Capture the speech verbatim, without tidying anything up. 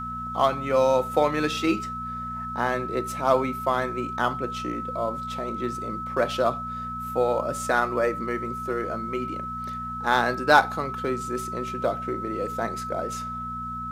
on your formula sheet, and it's how we find the amplitude of changes in pressure for a sound wave moving through a medium. And that concludes this introductory video. Thanks guys.